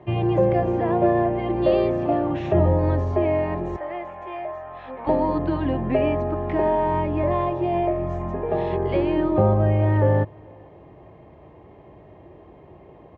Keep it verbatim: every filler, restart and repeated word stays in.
Я не сказала вернись, я ушел, но сердце здесь. Буду любить, пока я есть. Лиловая